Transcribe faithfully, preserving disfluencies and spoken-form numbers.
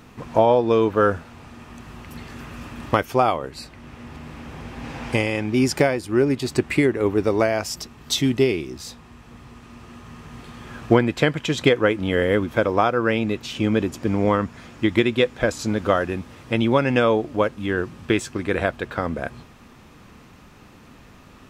all over my flowers. And these guys really just appeared over the last two days. When the temperatures get right in your area, we've had a lot of rain, it's humid, it's been warm, you're going to get pests in the garden, and you want to know what you're basically going to have to combat.